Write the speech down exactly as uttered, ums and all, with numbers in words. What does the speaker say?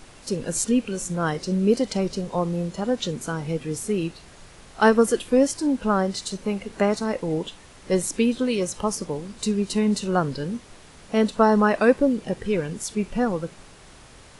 A sleepless night and meditating on the intelligence I had received, I was at first inclined to think that I ought, as speedily as possible, to return to London, and by my open appearance repel the